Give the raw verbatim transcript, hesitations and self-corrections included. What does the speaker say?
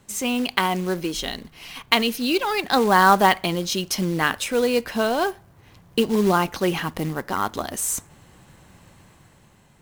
and revision. And if you don't allow that energy to naturally occur, it will likely happen regardless.